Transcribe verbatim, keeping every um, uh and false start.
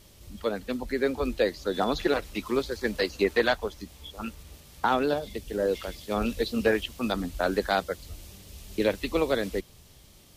ponerte un poquito en contexto, digamos que el artículo sesenta y siete de la Constitución habla de que la educación es un derecho fundamental de cada persona. Y el artículo cuarenta y